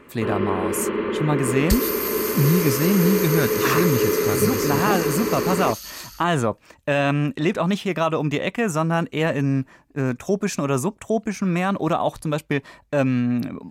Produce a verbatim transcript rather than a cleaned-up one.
Fledermaus. Schon mal gesehen? Nie gesehen, nie gehört. Ich schäme mich jetzt gerade. Super, super, pass auf. Also, ähm, lebt auch nicht hier gerade um die Ecke, sondern eher in äh, tropischen oder subtropischen Meeren oder auch zum Beispiel ähm,